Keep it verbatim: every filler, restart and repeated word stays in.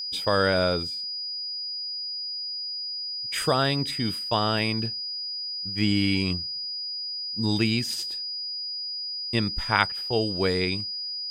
as far as trying to find the least impactful way